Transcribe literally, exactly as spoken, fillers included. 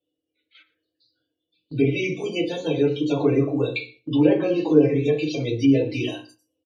Bere ipuinetan agertutako lekuak Durangaldeko herriak eta mendiak dira.